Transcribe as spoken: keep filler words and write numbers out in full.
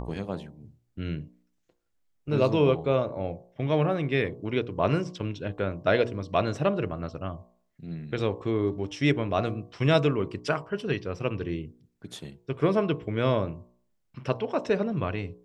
뭐 해가지고. 음. 근데 그래서 나도 뭐, 약간 어 공감을 하는 게 우리가 또 많은 점 약간 나이가 들면서 많은 사람들을 만나잖아. 음, 그래서 그 뭐 주위에 보면 많은 분야들로 이렇게 쫙 펼쳐져 있잖아 사람들이. 그치. 그래서 그런 사람들 보면 다 똑같아 하는 말이